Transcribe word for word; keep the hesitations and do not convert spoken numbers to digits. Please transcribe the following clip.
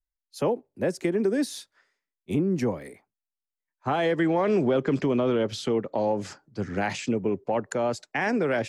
So let's get into this. Enjoy. Hi, everyone. Welcome to another episode of the Rationable podcast and the Rationable